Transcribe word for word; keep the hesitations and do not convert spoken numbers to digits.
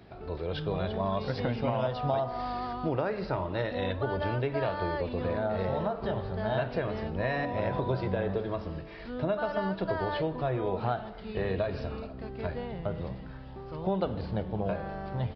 どうぞよろしくお願いします。よろしくお願いします。はい、もうライジさんはね、えー、ほぼ準レギュラーということで、えー、そうなっちゃいますよね。なっちゃいますよね。えー、お越しいただいておりますので、田中さんのちょっとご紹介を、はい、えー、ライジさんから、はい、ありがとうございます。この度ですね、この、はい、ね、